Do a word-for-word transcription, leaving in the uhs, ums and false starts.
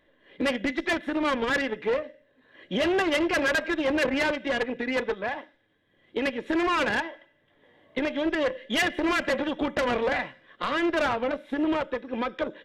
இன்னைக்கு digital cinema மாறி இருக்கு. என்ன எங்க நடக்குது, என்ன ரியாலிட்டியா இருக்குன்னு தெரியறது இல்ல. இன்னைக்கு சினிமால இன்னைக்கு வந்து ஏன் சினிமா தியேட்டருக்கு கூட்டம் வரல? ஆந்திராவில் சினிமா தியேட்டருக்கு மக்கள்